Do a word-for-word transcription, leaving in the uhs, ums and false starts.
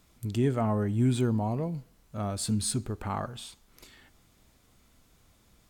give our user model uh, some superpowers.